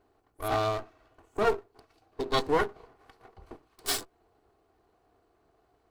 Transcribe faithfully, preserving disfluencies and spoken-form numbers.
Uh, so, did that work?